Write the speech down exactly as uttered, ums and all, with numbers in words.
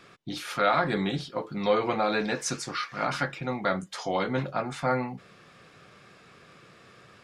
Ich frage mich, ob neuronale Netze zur Spracherkennung beim Träumen anfangen.